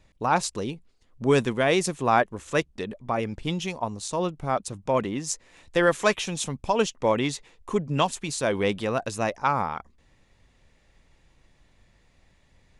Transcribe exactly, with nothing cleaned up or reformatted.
Lastly, were the rays of light reflected by impinging on the solid parts of bodies, their reflections from polished bodies could not be so regular as they are.